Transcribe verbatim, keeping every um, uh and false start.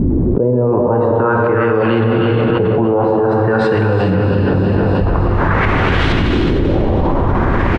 Baina maiztuak ere balit kopurua zehaztea zaila dira.